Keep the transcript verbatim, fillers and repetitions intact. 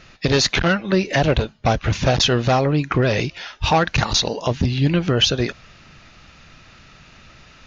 It is currently edited by Professor Valerie Gray Hardcastle of the University